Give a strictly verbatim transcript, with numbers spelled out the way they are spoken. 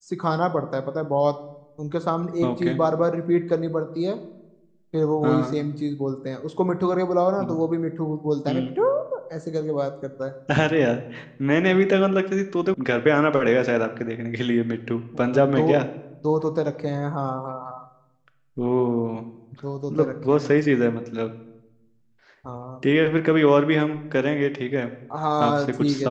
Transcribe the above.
सिखाना पड़ता है, पता है, बहुत उनके सामने एक चीज ओके। बार बार रिपीट करनी पड़ती है, फिर वो वही हाँ। सेम चीज बोलते हैं। उसको मिट्ठू करके बुलाओ ना, तो वो भी मिट्ठू बोलता है, हम्म। मिट्ठू ऐसे करके बात करता है। अरे यार, मैंने अभी तक मतलब लगता थी तोते घर पे आना पड़ेगा शायद आपके देखने के लिए, मिट्टू हाँ, पंजाब में दो क्या? दो तोते रखे हैं, हाँ हाँ हाँ। ओ, दो तोते मतलब रखे बहुत हैं। सही चीज है मतलब। हाँ ठीक है, फिर कभी और भी हम करेंगे, ठीक है, हाँ आपसे कुछ ठीक है।